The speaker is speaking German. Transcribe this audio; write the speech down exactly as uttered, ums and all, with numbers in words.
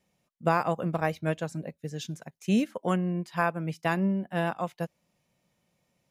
war auch im Bereich Mergers und Acquisitions aktiv und habe mich dann äh, auf das